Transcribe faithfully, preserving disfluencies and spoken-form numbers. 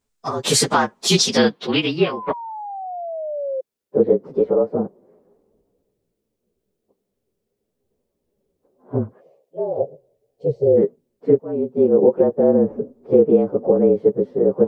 呃，就是把具体的独立的业务都是自己说了算。嗯，那就是就关于这个 work-life balance 这边和国内是不是会